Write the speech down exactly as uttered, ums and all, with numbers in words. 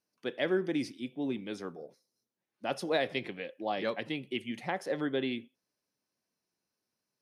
but everybody's equally miserable. That's the way I think of it. Like, yep. I think if you tax everybody